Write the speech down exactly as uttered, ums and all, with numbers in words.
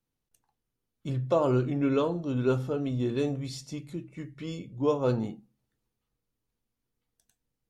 Ils parlent une langue de la famille linguistique tupi-guarani.